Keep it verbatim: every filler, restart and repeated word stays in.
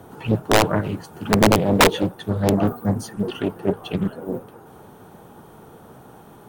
People are extremely allergic to highly concentrated gel coat.